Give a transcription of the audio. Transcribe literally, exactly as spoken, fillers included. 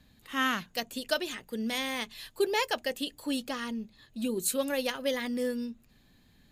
กะทิก็ไปหาคุณแม่คุณแม่กับกะทิคุยกันอยู่ช่วงระยะเวลานึง